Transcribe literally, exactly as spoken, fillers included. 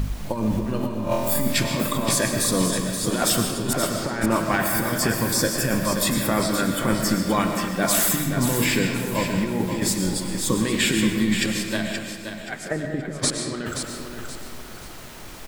on one of our future podcast episodes. So that's flying up by thirtieth of September two thousand twenty-one. That's free promotion of your business. So make sure you do just that. Anything else?